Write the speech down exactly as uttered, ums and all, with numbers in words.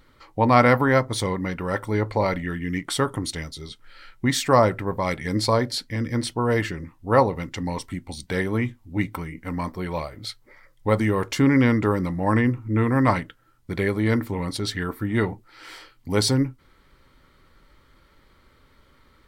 While not every episode may directly apply to your unique circumstances, we strive to provide insights and inspiration relevant to most people's daily, weekly, and monthly lives. Whether you're tuning in during the morning, noon, or night, the Daily Influence is here for you. Listen,